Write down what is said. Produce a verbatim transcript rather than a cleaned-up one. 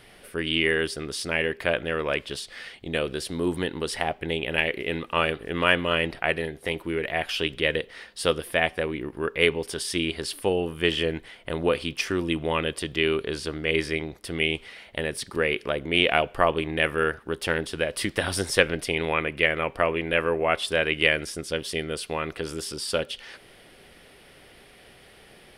for years and the Snyder Cut, and they were like, just, you know, this movement was happening, and I in I, in my mind I didn't think we would actually get it. So the fact that we were able to see his full vision and what he truly wanted to do is amazing to me, and it's great. Like me, I'll probably never return to that two thousand seventeen one again. I'll probably never watch that again since I've seen this one, because this is such